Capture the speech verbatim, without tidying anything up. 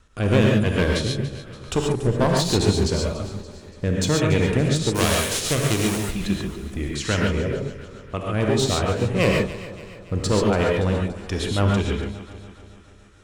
I then, advancing, took the proboscis of his elephant, and turning it against the right, struck him repeatedly with the extremity of it, on either side of the head, until I at length dismounted him.